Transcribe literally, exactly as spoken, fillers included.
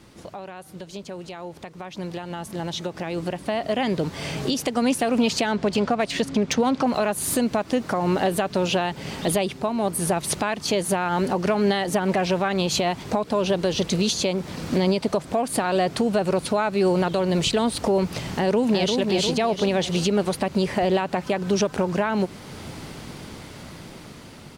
oraz do wzięcia udziału w tak ważnym dla nas, dla naszego kraju w referendum. I z tego miejsca również chciałam podziękować wszystkim członkom oraz sympatykom za to, że za ich pomoc, za wsparcie, za ogromne zaangażowanie się po to, żeby rzeczywiście nie tylko w Polsce, ale tu we Wrocławiu, na Dolnym Śląsku również, również lepiej się działo, ponieważ widzimy w ostatnich latach, jak dużo programów